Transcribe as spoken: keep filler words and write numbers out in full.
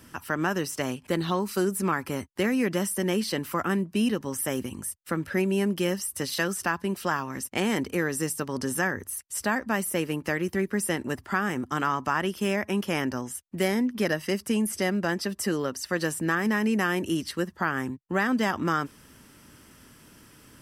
For Mother's Day, then Whole Foods Market. They're your destination for unbeatable savings. From premium gifts to show-stopping flowers and irresistible desserts. Start by saving thirty-three percent with Prime on all body care and candles. Then get a fifteen stem bunch of tulips for just nine ninety-nine each with Prime. Round out mom...